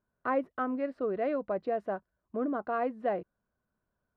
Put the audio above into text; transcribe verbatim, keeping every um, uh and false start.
आयज आमगेर सोयऱ्या येवपाचीं आसा म्हूण म्हाका आयज जाय.